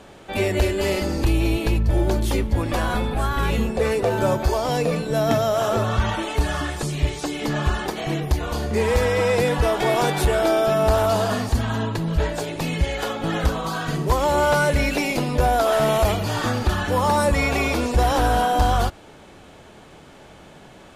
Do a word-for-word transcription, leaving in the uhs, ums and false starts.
Kereleni kuchipula indenga waila Ega wacha Walilinga Walilinga